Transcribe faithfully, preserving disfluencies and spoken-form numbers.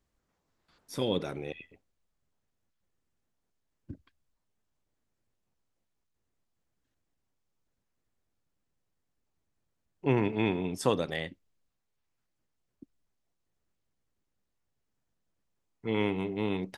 そうだね。うんうんうん、そうだね。うんうん。